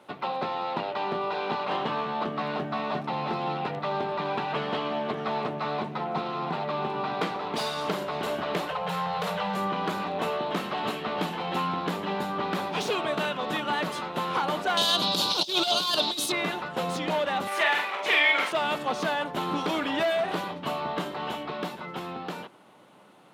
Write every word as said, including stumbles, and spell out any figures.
Prochaine pour oublier.